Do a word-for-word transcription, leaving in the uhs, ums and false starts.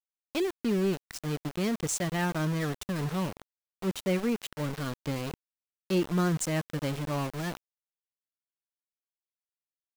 In a few weeks they began to set out on their return home, which they reached one hot day, eight months after they had all left.